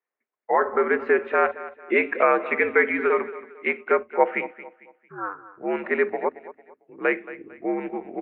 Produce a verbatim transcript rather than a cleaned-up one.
hot beverage से अच्छा एक चिकन पैटीज और एक कप कॉफी, वो उनके लिए बहुत लाइक वो उनको वो